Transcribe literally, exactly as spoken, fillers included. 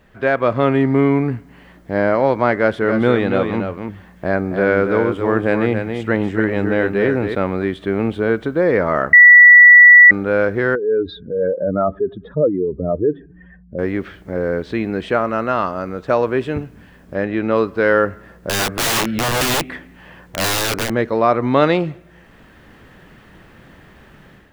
Dab a honeymoon. Uh, oh my gosh, there are a million, a million of, them. of them. And, and uh, those, those weren't any, any stranger in their day than day. some of these tunes uh, today are. And uh, here is uh, an outfit to tell you about it. Uh, you've uh, seen the Sha Na Na on the television, and you know that they're uh, very unique. Uh, they make a lot of money.